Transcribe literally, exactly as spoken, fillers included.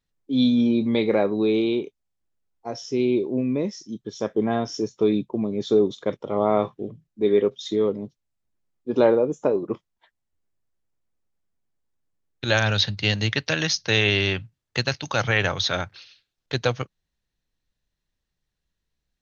y me gradué hace un mes y pues apenas estoy como en eso de buscar trabajo, de ver opciones. Pues la verdad está duro. Claro, se entiende. ¿Y qué tal este, qué tal tu carrera? O sea, ¿qué tal fue?